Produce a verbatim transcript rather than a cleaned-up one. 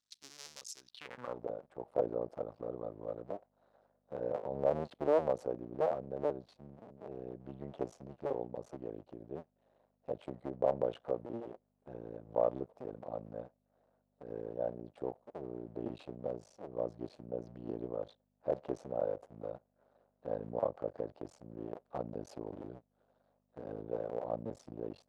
olmasaydı ki onlarda çok faydalı tarafları var bu arada. Ee, onların hiçbiri olmasaydı bile anneler için e, bir gün kesinlikle olması gerekirdi. Ya çünkü bambaşka bir e, varlık diyelim anne. E, yani çok e, değişilmez, vazgeçilmez bir yeri var. Herkesin hayatında. Yani muhakkak herkesin bir annesi oluyor. E, ve o annesiyle işte